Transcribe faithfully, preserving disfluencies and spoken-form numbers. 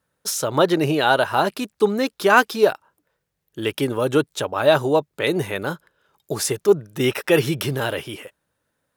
समझ नहीं आ रहा कि तुमने क्या किया, लेकिन वह जो चबाया हुआ पेन है ना, उसे तो देख कर ही घिन आ रही है।